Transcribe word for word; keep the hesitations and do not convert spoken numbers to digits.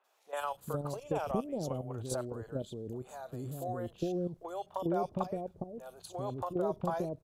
Now, for now, clean out on these oil water separators, we have a four inch oil pump out pipe. Now, this oil pump out pipe